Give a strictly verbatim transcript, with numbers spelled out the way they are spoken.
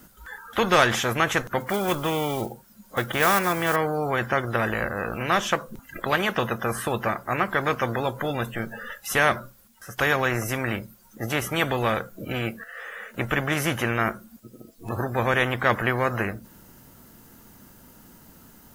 Что дальше? Значит, по поводу океана мирового и так далее. Наша планета, вот эта сота, она когда-то была полностью вся состояла из Земли. Здесь не было и, и приблизительно, грубо говоря, ни капли воды.